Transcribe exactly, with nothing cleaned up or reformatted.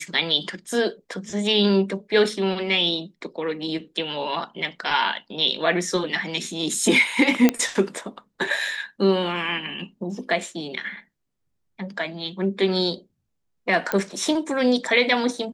すかね、突、突然、突拍子もないところで言っても、なんかね、悪そうな話ですし、ちょっと、うーん、難しいな。なんかね、本当に、いや、かシンプルに体もシン